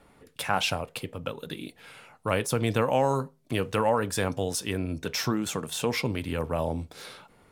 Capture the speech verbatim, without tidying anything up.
cash out capability, right? So I mean, there are you know there are examples in the true sort of social media realm